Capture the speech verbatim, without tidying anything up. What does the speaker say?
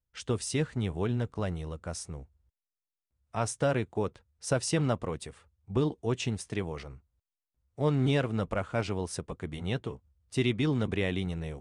что всех невольно клонило ко сну. А старый кот, совсем напротив, был очень встревожен. Он нервно прохаживался по кабинету, теребил набриолининые